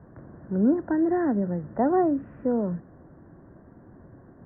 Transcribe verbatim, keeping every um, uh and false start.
Мне понравилось, давай еще.